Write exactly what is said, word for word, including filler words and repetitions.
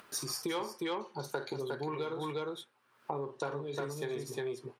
existió, existió hasta que hasta los búlgaros, búlgaros adoptaron el cristianismo. cristianismo.